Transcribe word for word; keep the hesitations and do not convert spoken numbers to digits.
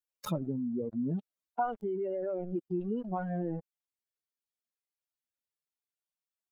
travailler en milieu ordinaire? Ah, c'est euh, on est unis, moi. Euh...